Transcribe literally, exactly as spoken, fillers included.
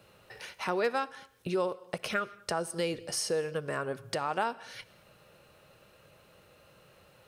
However, your account does need a certain amount of data.